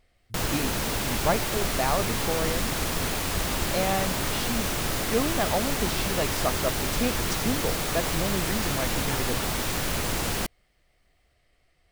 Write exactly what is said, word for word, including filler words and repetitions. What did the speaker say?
the rightful valedictorian, and she's doing that only because she, like, sucks up to Tingle. That's the only reason why she's gonna get